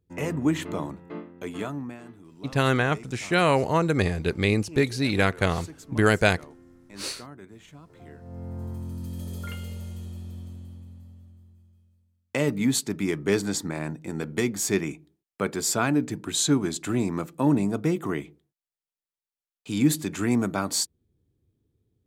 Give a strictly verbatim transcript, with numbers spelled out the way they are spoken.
Ed Wishbone, a young man who... Anytime after the show, on demand at Maine's Big Z dot com. We'll be right back. And started his shop here. Ed used to be a businessman in the big city, but decided to pursue his dream of owning a bakery. He used to dream about